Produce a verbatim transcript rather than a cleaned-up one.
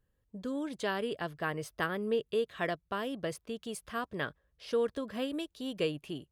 दूर जारी अफ़गानिस्तान में एक हड़प्पाई बस्ती की स्थापना शोरतुघई में की गई थी।